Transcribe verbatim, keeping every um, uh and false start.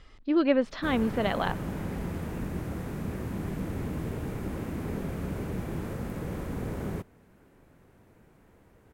You will give us time, he said at last.